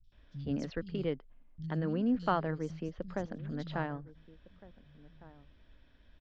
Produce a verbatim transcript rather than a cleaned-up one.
Keen is repeated, and the weaning father receives a present from the child.